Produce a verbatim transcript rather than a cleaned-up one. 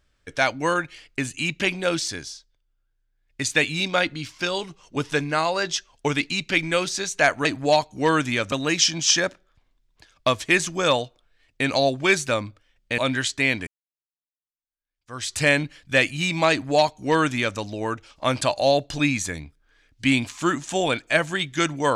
If that word is epignosis, it's that ye might be filled with the knowledge or the epignosis, that right walk worthy of the relationship of his will in all wisdom and understanding. Verse ten, that ye might walk worthy of the Lord unto all pleasing, being fruitful in every good work,